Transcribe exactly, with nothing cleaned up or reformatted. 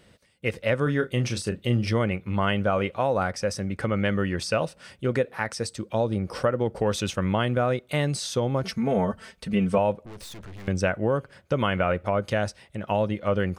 If ever you're interested in joining Mindvalley All Access and become a member yourself, you'll get access to all the incredible courses from Mindvalley and so much more to be involved with Superhumans at Work, the Mindvalley podcast, and all the other incredible